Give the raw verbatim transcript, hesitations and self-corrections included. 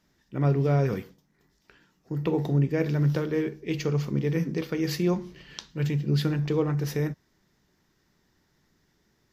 la madrugada de hoy. Junto con comunicar el lamentable hecho a los familiares del fallecido, nuestra institución entregó los antecedentes